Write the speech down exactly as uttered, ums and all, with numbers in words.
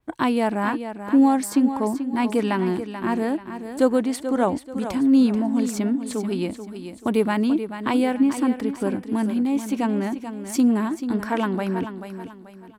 आय्यारआ कुंवर सिंहखौ नागिरलाङो आरो जगदीशपुरआव बिथांनि महलसिम सौहैयो, अदेबानि आय्यारनि सान्थ्रिफोर मोनहैनाय सिगांनो सिंहआ ओंखारलांबायमोन।